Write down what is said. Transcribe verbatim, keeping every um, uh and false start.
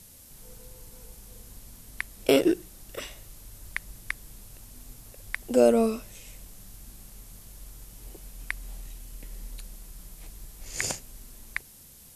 in garage.